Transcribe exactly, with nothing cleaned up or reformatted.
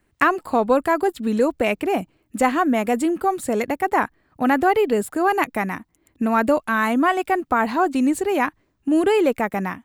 ᱟᱢ ᱠᱷᱚᱵᱚᱨ ᱠᱟᱜᱚᱡᱽ ᱵᱤᱞᱟᱹᱣ ᱯᱮᱠ ᱨᱮ ᱡᱟᱦᱟᱸ ᱢᱮᱜᱟᱡᱤᱱ ᱠᱚᱢ ᱥᱮᱞᱮᱫ ᱟᱠᱟᱫᱟ ᱚᱱᱟ ᱫᱚ ᱟᱹᱰᱤ ᱨᱟᱹᱥᱠᱟᱹᱣᱟᱱᱟᱜ ᱠᱟᱱᱟ ᱾ ᱱᱚᱶᱟ ᱫᱚ ᱟᱭᱢᱟ ᱞᱮᱠᱟᱱ ᱯᱟᱲᱦᱟᱣ ᱡᱤᱱᱤᱥ ᱨᱮᱭᱟᱜ ᱢᱩᱨᱟᱹᱭ ᱞᱮᱠᱟ ᱠᱟᱱᱟ ᱾